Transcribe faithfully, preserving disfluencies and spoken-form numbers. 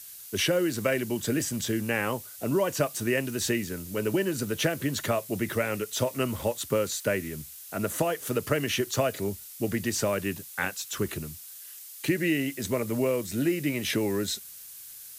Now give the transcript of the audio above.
The show is available to listen to now and right up to the end of the season, when the winners of the Champions Cup will be crowned at Tottenham Hotspur Stadium and the fight for the Premiership title will be decided at Twickenham. Q B E is one of the world's leading insurers